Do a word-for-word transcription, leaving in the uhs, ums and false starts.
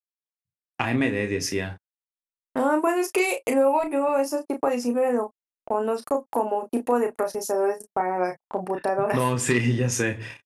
A M D decía. Ah, bueno, es que luego yo esos tipos de cifras lo conozco como tipo de procesadores para computadoras. No, sí, ya sé.